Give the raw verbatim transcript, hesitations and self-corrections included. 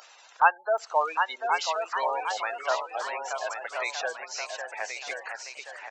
Underscoring the initial growth momentum amongst expectations and panic.